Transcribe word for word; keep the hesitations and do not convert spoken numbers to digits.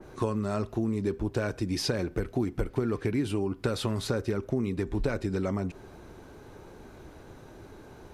con alcuni deputati di S E L, per cui per quello che risulta sono stati alcuni deputati della maggioranza